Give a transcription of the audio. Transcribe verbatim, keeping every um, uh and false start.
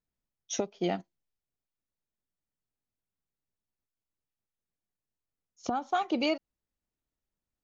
Çok iyi. Sen sanki bir